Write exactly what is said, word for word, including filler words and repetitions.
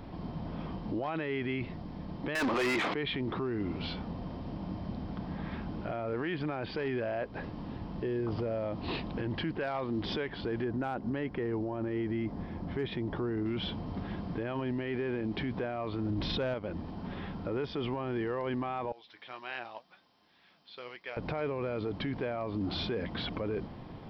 one eighty Bentley fishing cruise. Uh, the reason I say that is uh, in two thousand six they did not make a one eighty fishing cruise. They only made it in two thousand seven. Now this is one of the early models to come out, so it got titled as a two thousand six, but it